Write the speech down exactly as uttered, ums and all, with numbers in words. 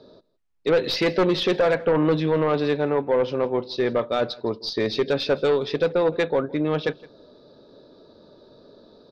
এবার সে তো নিশ্চয়ই তার একটা অন্য জীবনও আছে যেখানে ও পড়াশোনা করছে বা কাজ করছে, সেটার সাথেও সেটাতেও ওকে কন্টিনিউয়াস একটা